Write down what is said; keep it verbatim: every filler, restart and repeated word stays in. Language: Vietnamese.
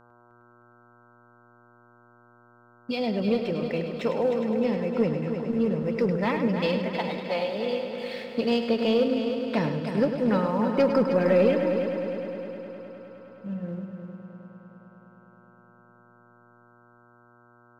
Nghĩa là giống như, kiểu, cái chỗ như là cái quyển cũng như là cái thùng rác mình ném tất cả những cái những cái cái cái cảm xúc nó tiêu cực vào đấy, đúng không? Ừm.